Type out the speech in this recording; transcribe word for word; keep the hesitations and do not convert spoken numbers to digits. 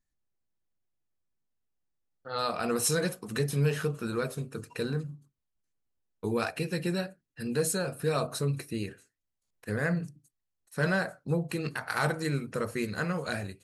اه انا بس انا جت جت في دماغي خطه دلوقتي وانت بتتكلم. هو كده كده هندسه فيها اقسام كتير، تمام. فانا ممكن اعرضي الطرفين انا واهلي.